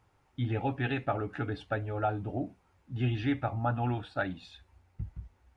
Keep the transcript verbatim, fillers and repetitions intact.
Il est repéré par le club espagnol Aldro, dirigé par Manolo Saiz.